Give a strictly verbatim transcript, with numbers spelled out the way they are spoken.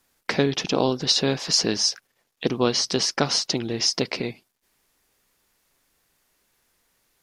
Coated all the surfaces, it was disgustingly sticky.